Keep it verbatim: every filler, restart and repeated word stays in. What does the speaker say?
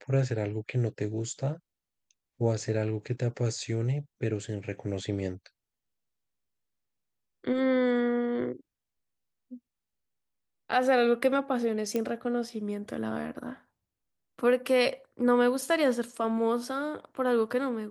por hacer algo que no te gusta o hacer algo que te apasione pero sin reconocimiento? Mm, hacer algo que me apasione sin reconocimiento, la verdad. Porque no me gustaría ser famosa por algo que no me